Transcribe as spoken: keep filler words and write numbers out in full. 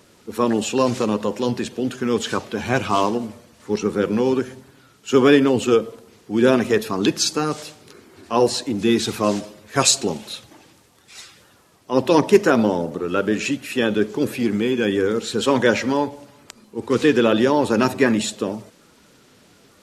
van ons land aan het Atlantisch Bondgenootschap te herhalen, voor zover nodig, zowel in onze hoedanigheid van lidstaat als in deze van gastland. En tant qu'État-membre, la Belgique vient de confirmer d'ailleurs ses engagements aux côtés de l'Alliance en Afghanistan,